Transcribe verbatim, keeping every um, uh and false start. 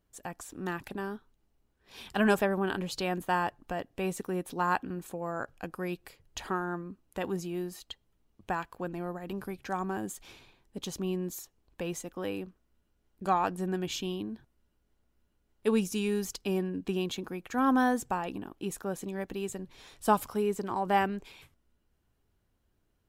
ex machina. I don't know if everyone understands that, but basically it's Latin for a Greek term that was used back when they were writing Greek dramas. That just means basically gods in the machine. It was used in the ancient Greek dramas by, you know, Aeschylus and Euripides and Sophocles and all them.